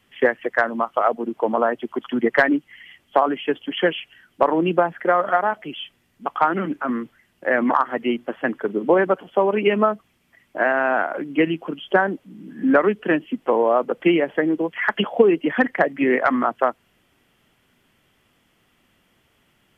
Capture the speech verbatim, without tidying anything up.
سیاسەکان و مافە ئابوور و کۆمەڵایەتی کولتوریەکانی ساڵی شەست و شەش بەڕوونی باسکراوە عێراقیش بە قانون ئەم معاهدەی پەسەند کردو. بۆیە بە تەسەوڕی ئێمە گەلی کوردستان لە ڕووی پرەنسیپەوە بە پێی یاسای نێودەوڵەتی حەقی خۆیەتی هەر کات بیرێ ئەم مافە